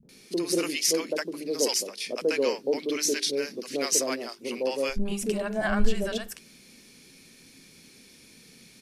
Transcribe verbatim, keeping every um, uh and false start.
to uzdrowisko i tak powinno zostać. Dlatego bon turystyczny, dofinansowania rządowe. Miejski radny Andrzej Zarzecki.